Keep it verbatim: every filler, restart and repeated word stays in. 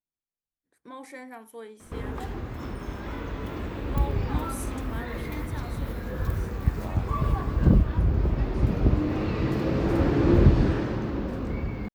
猫身上做一些猫猫喜欢的偏向性的东西。